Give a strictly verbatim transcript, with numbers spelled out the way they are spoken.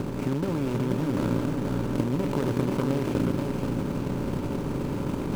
humiliating use, iniquitous information.